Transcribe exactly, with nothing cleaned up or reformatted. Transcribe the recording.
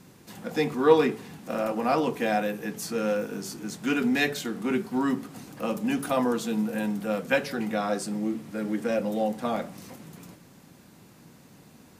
I think really, uh, when I look at it, it's uh, as, as good a mix or good a group of newcomers and, and uh, veteran guys than, we, than we've had in a long time.